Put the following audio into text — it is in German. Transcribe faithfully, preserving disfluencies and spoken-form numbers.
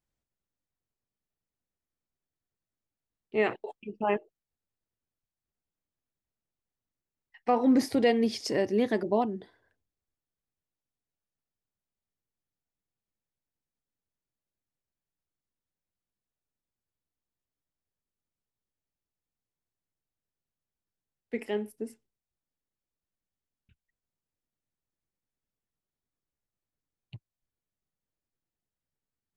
Ja, auf jeden Fall. Warum bist du denn nicht äh, Lehrer geworden? Begrenztes.